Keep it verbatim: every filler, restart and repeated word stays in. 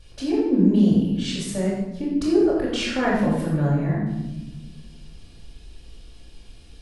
"Dear me," she said, "you do look a trifle familiar."